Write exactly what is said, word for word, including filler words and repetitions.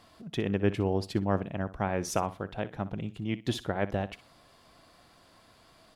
to individuals to more of an enterprise software type company. Can you describe that?